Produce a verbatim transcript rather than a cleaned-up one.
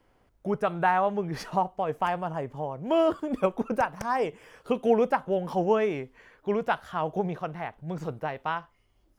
กูจำได้ว่ามึงชอบปล่อยไฟมาไทยพรมึงเดี๋ยวกูจัดให้คือกูรู้จักวงเขาเว้ยกูรู้จักเขากูมีคอนแทคมึงสนใจปะ